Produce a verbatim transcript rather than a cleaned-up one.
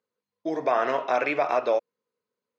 Urbano arriva ad Ostia